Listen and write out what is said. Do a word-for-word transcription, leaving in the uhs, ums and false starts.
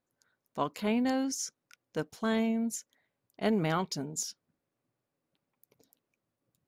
volcanoes, the plains, and mountains.